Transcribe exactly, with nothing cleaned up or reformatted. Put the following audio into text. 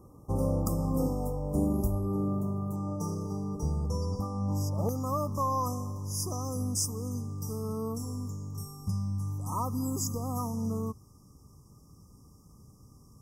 Same old boy, same sweet girl, five years down the